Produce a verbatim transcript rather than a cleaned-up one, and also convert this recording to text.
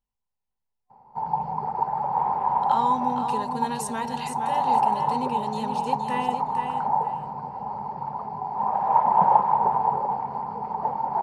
اه ممكن اكون انا سمعت الحتة اللي كان التاني بيغنيها، مش دي بتاعت